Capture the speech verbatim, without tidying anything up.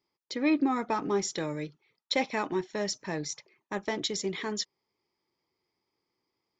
To read more about my story, check out my first post, Adventures in Hans